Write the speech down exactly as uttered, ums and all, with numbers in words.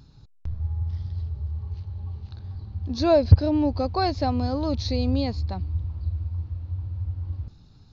джой в крыму какое самое лучшее место